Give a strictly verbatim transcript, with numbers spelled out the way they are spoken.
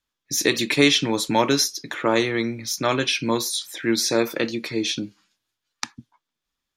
His education was modest, acquiring his knowledge most through self-education.